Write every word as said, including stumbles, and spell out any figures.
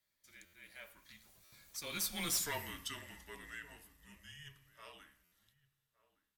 they, they have for people. So this one is from a gentleman by the name of Nuneeb Ali.